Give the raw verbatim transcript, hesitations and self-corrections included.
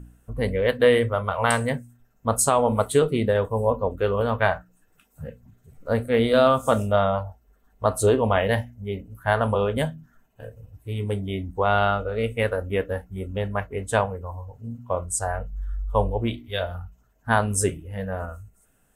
thẻ nhớ ét đê và mạng LAN nhé. Mặt sau và mặt trước thì đều không có cổng kết nối nào cả. Đây, cái uh, phần uh, mặt dưới của máy này nhìn khá là mới nhé. Khi mình nhìn qua cái khe tản nhiệt này, nhìn bên mạch bên trong thì nó cũng còn sáng, không có bị uh, han rỉ hay là